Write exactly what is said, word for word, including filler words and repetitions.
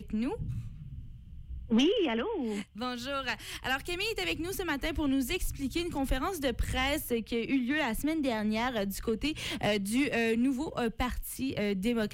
Nous? Oui, allô? Bonjour. Alors, Camille est avec nous ce matin pour nous expliquer une conférence de presse qui a eu lieu la semaine dernière euh, du côté euh, du euh, nouveau euh, Parti euh, démocrate.